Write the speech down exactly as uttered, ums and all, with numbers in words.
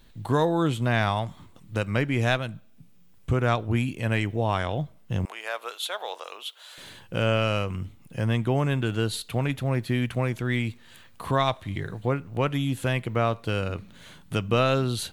growers now that maybe haven't put out wheat in a while, and we have several of those, um, and then going into this twenty twenty-two twenty-three crop year, what what do you think about the the buzz